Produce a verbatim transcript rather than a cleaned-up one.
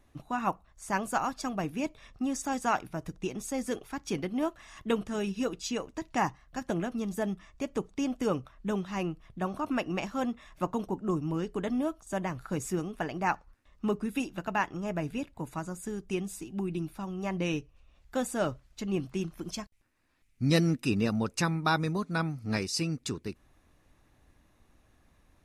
khoa học, sáng rõ trong bài viết như soi rọi vào thực tiễn xây dựng phát triển đất nước, đồng thời hiệu triệu tất cả các tầng lớp nhân dân tiếp tục tin tưởng, đồng hành, đóng góp mạnh mẽ hơn vào công cuộc đổi mới của đất nước do Đảng khởi xướng và lãnh đạo. Mời quý vị và các bạn nghe bài viết của Phó Giáo sư Tiến sĩ Bùi Đình Phong nhan đề Cơ sở cho niềm tin vững chắc. Nhân kỷ niệm một trăm ba mươi mốt năm ngày sinh Chủ tịch